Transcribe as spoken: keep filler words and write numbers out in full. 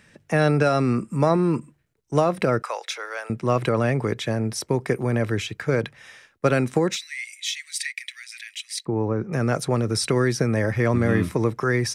And um, Mom loved our culture and loved our language and spoke it whenever she could. But unfortunately, she was taken to residential school, and that's one of the stories in there, Hail Mary, mm-hmm. full of grace.